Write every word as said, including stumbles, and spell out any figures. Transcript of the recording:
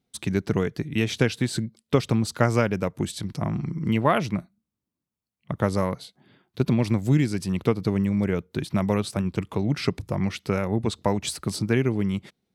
Детройт. Я считаю, что если то, что мы сказали, допустим, там, не важно, оказалось, то это можно вырезать, и никто от этого не умрет. То есть, наоборот, станет только лучше, потому что выпуск получится концентрированней.